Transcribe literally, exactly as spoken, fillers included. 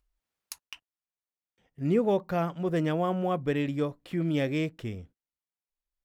Nĩ ũgoka mũthenya wa mwambĩrĩrio kiumia gĩkĩ?